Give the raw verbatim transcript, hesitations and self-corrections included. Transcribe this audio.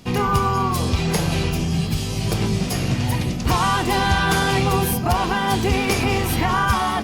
Падаємо спогади і згадки.